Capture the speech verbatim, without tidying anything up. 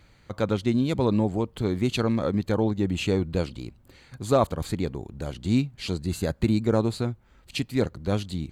Пока дождей не было, но вот вечером метеорологи обещают дожди. Завтра в среду дожди, шестьдесят три градуса. В четверг дожди,